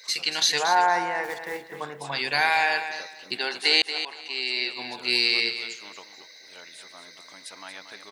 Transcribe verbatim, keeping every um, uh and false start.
Así que no se vaya, ¿cachai? Se pone como a llorar y todo el tema porque como que